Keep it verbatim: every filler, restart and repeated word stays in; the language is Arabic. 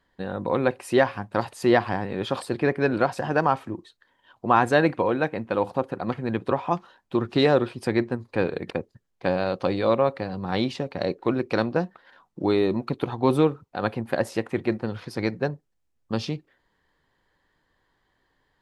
يعني بقول لك سياحة، انت رحت سياحة، يعني الشخص اللي كده كده اللي راح سياحة ده مع فلوس. ومع ذلك بقول لك انت لو اخترت الاماكن اللي بتروحها، تركيا رخيصة جدا، ك... ك... كطيارة، كمعيشة، ككل الكلام ده. وممكن تروح جزر، اماكن في اسيا كتير جدا رخيصة جدا. ماشي.